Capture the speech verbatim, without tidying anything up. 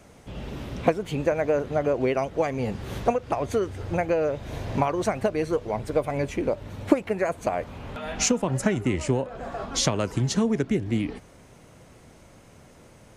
还是停在那个那个围栏外面，那么导致那个马路上，特别是往这个方向去的，会更加窄。受访餐饮店说，少了停车位的便利。